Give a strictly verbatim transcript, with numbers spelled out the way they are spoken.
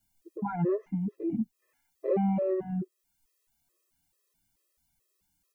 Vale, sí, sí. Eh,